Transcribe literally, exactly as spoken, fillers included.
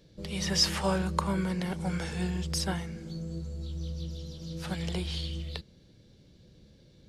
Dieses vollkommene Umhülltsein von Licht